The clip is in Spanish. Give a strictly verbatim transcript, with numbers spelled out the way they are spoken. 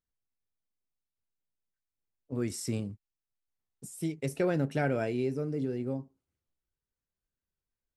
Uy, sí. Sí, es que bueno, claro, ahí es donde yo digo,